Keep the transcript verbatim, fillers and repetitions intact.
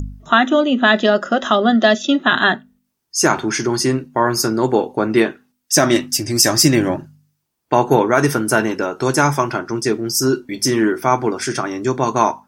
华州立法者可讨论的新法案。西雅图市中心 Barnes and Noble 关店。下面请听详细内容。包括 Redfin 在内的多家房产中介公司于近日发布了市场研究报告，